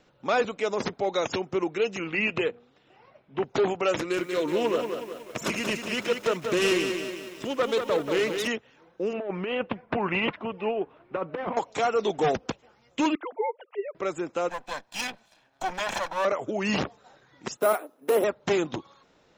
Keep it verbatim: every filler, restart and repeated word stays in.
mais do que a nossa empolgação pelo grande líder do povo brasileiro, que é o Lula, significa também, fundamentalmente, um momento político do, da derrocada do golpe. Tudo que o golpe tem apresentado até aqui começa agora a ruir, está derretendo.